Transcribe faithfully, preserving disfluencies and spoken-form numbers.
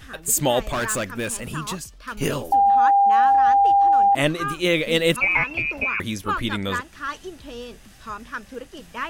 small parts like this, and he just killed. And, it, and it, he's repeating those.